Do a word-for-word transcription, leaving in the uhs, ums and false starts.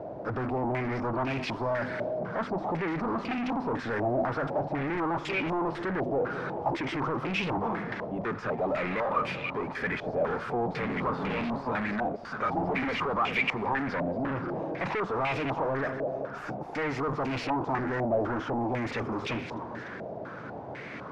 A big one with a one eighty flag. That's what's good. You don't listen to the today. I said, I think you last year, you last year, but I'll teach you how to finish them. You did take a, a lot of big finishes there with fourteen plus ones. I mean, that's, that's what you make sure about victory hands on, isn't it? Of course, I think that's what I get. There's looked on this long time game over some games stuff with the team.